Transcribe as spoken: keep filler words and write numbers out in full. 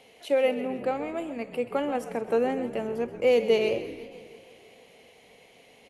Chévere, nunca me imaginé que con las cartas de Nintendo se- eh, de